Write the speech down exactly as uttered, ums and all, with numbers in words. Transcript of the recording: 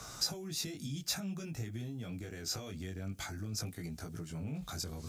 서울시의 이창근 대변인 연결해서 이에 대한 반론 성격 인터뷰를 좀 가져가 보도록